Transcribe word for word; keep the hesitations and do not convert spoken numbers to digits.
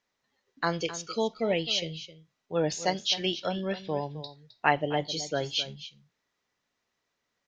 and its corporation were essentially unreformed by the legislation.